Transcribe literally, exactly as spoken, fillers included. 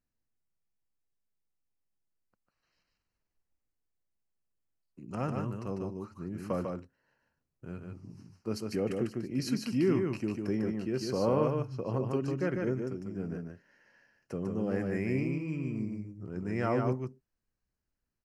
Ah, não, tá louco, nem me fale. É, das piores coisas que eu tenho. Isso aqui, o que eu tenho aqui é só, só uma dor de garganta ainda, né? Então não é nem, não é nem algo